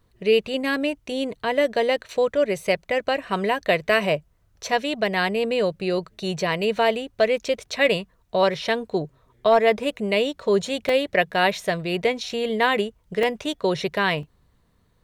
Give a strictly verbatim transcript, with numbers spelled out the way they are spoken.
Retina में तीन अलग अलग फ़ोटोरिसेप्टर पर हमला करता है, छवि बनाने में उपयोग की जाने वाली परिचित छड़ें और शंकु, और अधिक नई खोजी गई प्रकाश संवेदनशील नाड़ी ग्रंथि कोशिकाएँ।